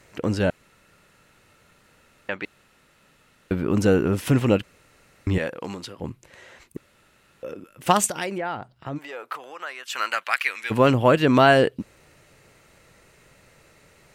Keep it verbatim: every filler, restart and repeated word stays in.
unser unser fünfhundert hier um uns herum. Fast ein Jahr haben wir Corona jetzt schon an der Backe und wir wollen heute mal